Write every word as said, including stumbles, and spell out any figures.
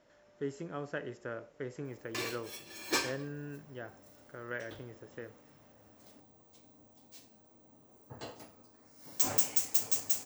facing outside is the facing is the yellow then ya correct I think it's the same.